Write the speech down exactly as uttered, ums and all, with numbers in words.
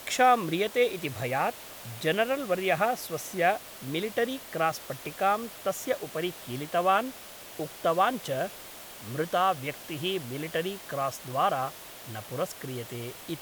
कक्षा म्रियते इति भयात् जनरल् वर्यः स्वस्य मिलिटरी क्रास् पट्टिकां तस्य उपरि कीलितवान्, उक्तवान् च मृता व्यक्तिः मिलिटरी क्रास् द्वारा न पुरस्क्रियते इति।